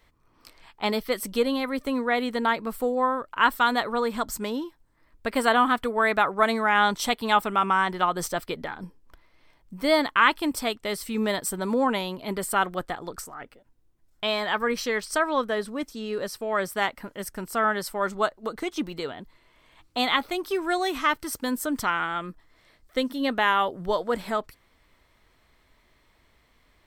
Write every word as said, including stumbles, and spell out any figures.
And if it's getting everything ready the night before, I find that really helps me because I don't have to worry about running around, checking off in my mind, did all this stuff get done? Then I can take those few minutes in the morning and decide what that looks like. And I've already shared several of those with you as far as that is concerned, as far as what, what could you be doing. And I think you really have to spend some time thinking about what would help